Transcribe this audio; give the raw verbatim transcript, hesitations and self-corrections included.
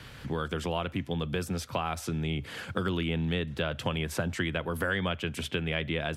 where there's a lot of people in the business class in the early and mid uh, twentieth century that were very much interested in the idea as